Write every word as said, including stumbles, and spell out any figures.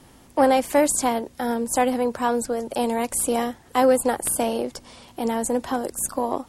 When I first had um, started having problems with anorexia, I was not saved, and I was in a public school.